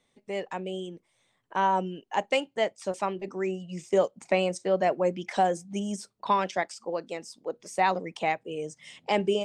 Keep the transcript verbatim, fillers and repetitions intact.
that. I mean, um, I think that to some degree you feel fans feel that way because these contracts go against what the salary cap is, and being